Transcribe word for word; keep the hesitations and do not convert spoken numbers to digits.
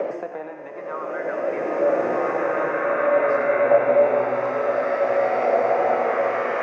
इससे पहले देखिए जब हमने